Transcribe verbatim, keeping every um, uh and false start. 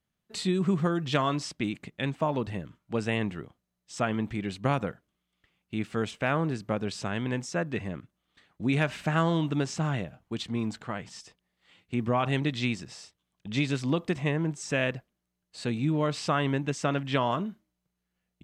The two who heard John speak and followed him was Andrew, Simon Peter's brother. He first found his brother Simon and said to him, "We have found the Messiah," which means Christ. He brought him to Jesus. Jesus looked at him and said, "So you are Simon, the son of John?